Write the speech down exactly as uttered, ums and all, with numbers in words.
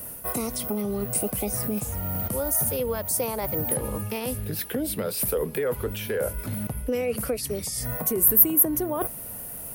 That's what I want for Christmas. We'll see what Santa can do, okay? It's Christmas, so be of good cheer. Merry Christmas. 'Tis the season to what?